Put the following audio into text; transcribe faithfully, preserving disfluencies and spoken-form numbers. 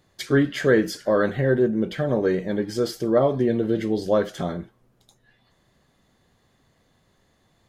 Discrete traits are inherited maternally and exist throughout the individual's lifetime.